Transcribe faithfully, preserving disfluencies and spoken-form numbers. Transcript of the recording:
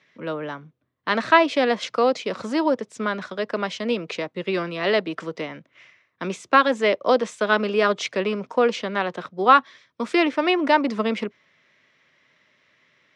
לעולם. ההנחה היא של השקעות שיחזירו את עצמן אחרי כמה שנים כשהפריון יעלה בעקבותיהן. המספר הזה, עוד עשרה מיליארד שקלים כל שנה לתחבורה, מופיע לפעמים גם בדברים של